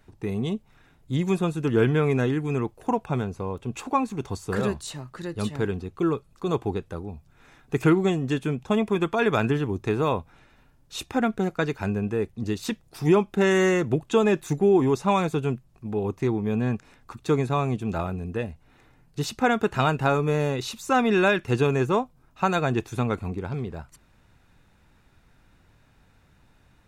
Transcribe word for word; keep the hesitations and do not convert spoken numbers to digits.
대행이 이 군 선수들 열 명이나 일 군으로 콜업하면서 좀 초강수를 뒀어요. 그렇죠. 그렇죠. 연패를 이제 끌어, 끊어보겠다고. 근데 결국엔 이제 좀 터닝포인트를 빨리 만들지 못해서 십팔 연패까지 갔는데 이제 십구 연패 목전에 두고 이 상황에서 좀 뭐 어떻게 보면은 극적인 상황이 좀 나왔는데 이제 십팔 연패 당한 다음에 십삼 일 날 대전에서 하나가 이제 두산과 경기를 합니다.